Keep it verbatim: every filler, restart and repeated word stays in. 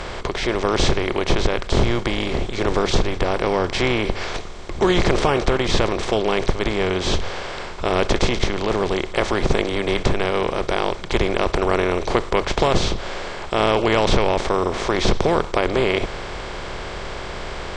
Books University, which is at q b university dot org, where you can find thirty-seven full-length videos uh, to teach you literally everything you need to know about getting up and running on QuickBooks. Plus, uh, we also offer free support by me.